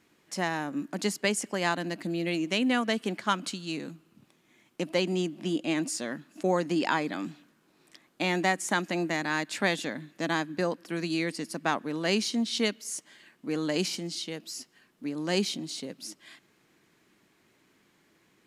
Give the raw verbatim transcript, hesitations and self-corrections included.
um, or just basically out in the community, they know they can come to you if they need the answer for the item. And that's something that I treasure, that I've built through the years. It's about relationships, relationships, relationships.